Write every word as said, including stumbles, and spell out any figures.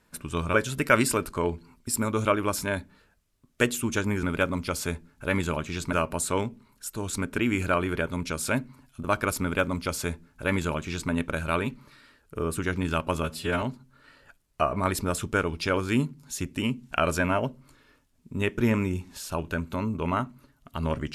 tu zohrali. Čo sa týka výsledkov, my sme odohrali vlastne päť súťažných, sme v riadnom čase remizovali, čiže sme zápasov, z toho sme tri vyhrali v riadnom čase a dvakrát sme v riadnom čase remizovali, čiže sme neprehrali súťažný zápas zatiaľ. A mali sme za superov Chelsea, City, Arsenal, nepríjemný Southampton doma a Norwich.